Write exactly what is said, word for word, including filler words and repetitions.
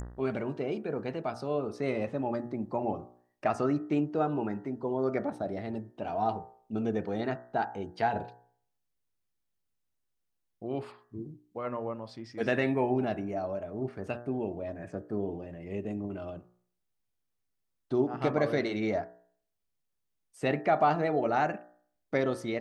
O me pregunte, hey, pero ¿qué te pasó? O sea, ese momento incómodo. Caso distinto al momento incómodo que pasarías en el trabajo, donde te pueden hasta echar. Uf, ¿Mm? bueno, bueno, sí, sí, Yo te sí. tengo una tía ahora. Uf, esa estuvo buena, esa estuvo buena. Yo te tengo una ahora. ¿Tú qué Ajá, para ver. preferirías? ¿Ser capaz de volar, pero si